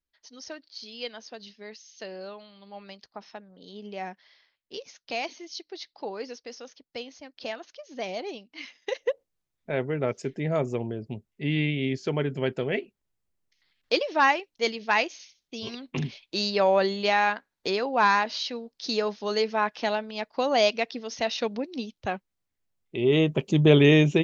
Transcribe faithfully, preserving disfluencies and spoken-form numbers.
no seu dia, na sua diversão, no momento com a família. E esquece esse tipo de coisa, as pessoas que pensem o que elas quiserem. É verdade, você tem razão mesmo. E seu marido vai também? Ele vai, ele vai sim. E olha, eu acho que eu vou levar aquela minha colega que você achou bonita. Eita, que beleza,